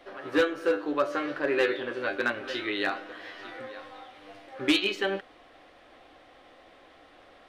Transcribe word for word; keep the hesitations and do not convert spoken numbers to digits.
जों सोरखौबा सोंखारिलायबाय थानो जोंहा गोनांथि गैया बिदि सों